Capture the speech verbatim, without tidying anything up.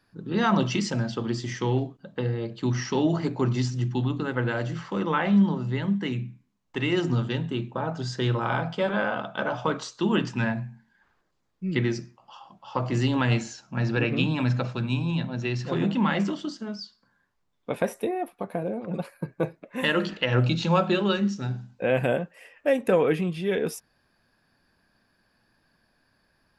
Vi a notícia, né, sobre esse show, é, que o show recordista de público, na verdade, foi lá em noventa e três, noventa e quatro, sei lá, que era, era Rod Stewart, né? Hum, Aqueles rockzinho mais, mais uhum. breguinha, mais cafoninha, mas esse foi o que Aham. mais deu sucesso. Mas faz tempo pra caramba, né? Era o que, era o que tinha o apelo antes, né? Aham. É, então, hoje em dia eu